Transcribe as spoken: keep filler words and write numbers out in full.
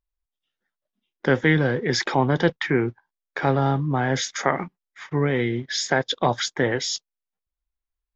The villa is connected to Cala Maestra through a set of stairs.